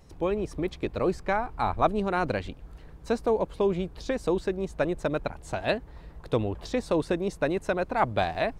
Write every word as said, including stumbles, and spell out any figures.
spojení smyčky Trojská a hlavního nádraží. Cestou obslouží tři sousední stanice metra C, k tomu tři sousední stanice metra B